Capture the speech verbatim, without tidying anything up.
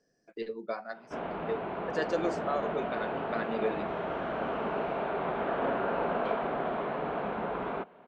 हो, गाना भी सुनाते हो। अच्छा चलो सुनाओ कोई कहानी, कहानी अगर लिखी।